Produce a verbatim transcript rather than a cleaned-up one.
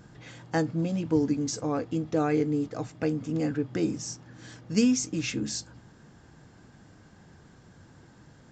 and many buildings are in dire need of painting and repairs. These issues